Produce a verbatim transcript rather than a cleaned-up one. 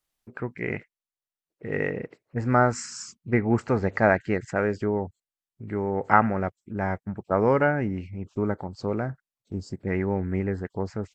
Creo que eh, es más de gustos de cada quien, ¿sabes? Yo, yo amo la, la computadora y, y tú la consola. Y si te digo miles de cosas